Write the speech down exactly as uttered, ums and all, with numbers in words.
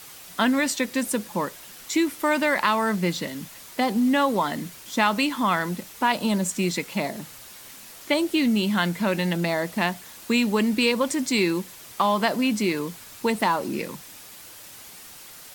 unrestricted support to further our vision that no one shall be harmed by anesthesia care. Thank you, Nihon Kohden America. We wouldn't be able to do all that we do without you.